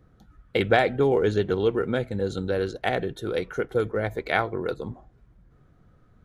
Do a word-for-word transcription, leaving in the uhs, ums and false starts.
A backdoor is a deliberate mechanism that is added to a cryptographic algorithm.